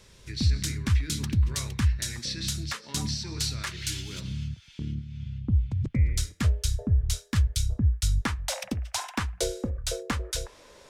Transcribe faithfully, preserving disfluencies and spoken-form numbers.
is simply a refusal to grow, an insistence on suicide, if you will.